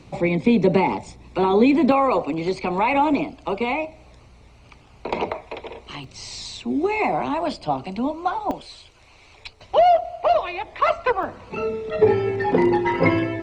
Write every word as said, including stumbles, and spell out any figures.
free and feed the bats. But I'll leave the door open. You just come right on in, okay? I swear I was talking to a mouse. Oh, boy, a customer!